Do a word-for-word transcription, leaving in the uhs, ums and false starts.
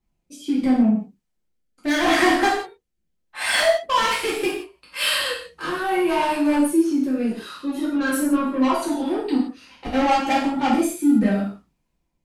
Escuta-me. Ai, ai, vou assistir também. Um filme nacional que eu gosto muito é o Auto da Compadecida.